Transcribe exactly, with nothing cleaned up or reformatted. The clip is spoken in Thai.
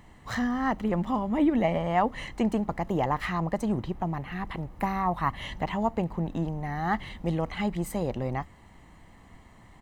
ค่ะเตรียมพร้อมไว้อยู่แล้วจริงๆปกติราคามันก็จะอยู่ที่ประมาณ ห้าพันเก้าร้อย ค่ะแต่ถ้าว่าเป็นคุณอิงนะเป็นลดให้พิเศษเลยนะ